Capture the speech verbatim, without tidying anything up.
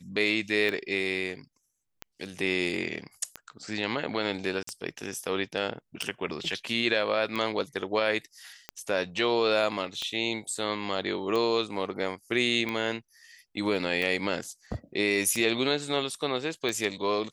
Vader, eh, el de, ¿cómo se llama? Bueno, el de las espaditas está ahorita, recuerdo Shakira, Batman, Walter White, está Yoda, Marge Simpson, Mario Bros, Morgan Freeman, y bueno, ahí hay más. Eh, si alguno de esos no los conoces, pues si algo